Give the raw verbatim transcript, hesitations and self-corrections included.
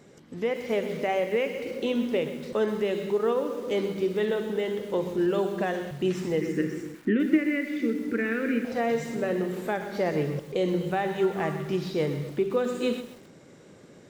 that have direct impact on the growth and development of local businesses. Lutherans should prioritize manufacturing and value addition, because if